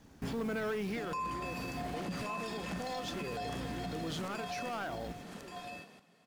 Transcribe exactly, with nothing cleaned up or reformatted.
Preliminary hearing, a probable cause hearing. It was not a trial.